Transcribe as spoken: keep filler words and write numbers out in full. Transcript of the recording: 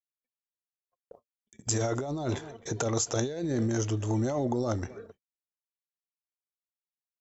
Диагональ – это расстояние между двумя углами.